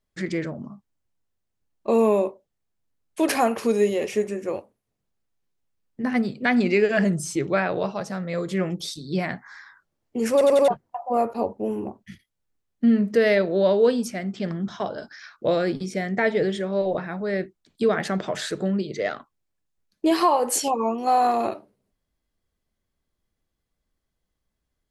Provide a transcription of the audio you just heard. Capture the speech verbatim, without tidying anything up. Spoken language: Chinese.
是这种吗？哦，不穿裤子也是这种。那你那你这个很奇怪，我好像没有这种体验。你说户外跑步吗？嗯，对，我我以前挺能跑的，我以前大学的时候我还会一晚上跑十公里这样。你好强啊！